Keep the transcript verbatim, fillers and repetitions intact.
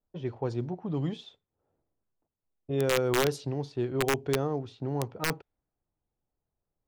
J'ai croisé beaucoup de Russes et heu, ouais, sinon c'est européen ou sinon un peu un p